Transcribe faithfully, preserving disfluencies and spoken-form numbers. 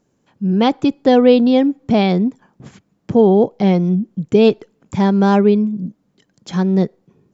Mediterranean Penne Pho and Date Tamarind Chutney